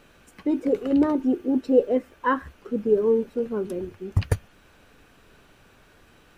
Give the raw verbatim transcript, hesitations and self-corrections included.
Bitte immer die U T F acht Kodierung zu verwenden.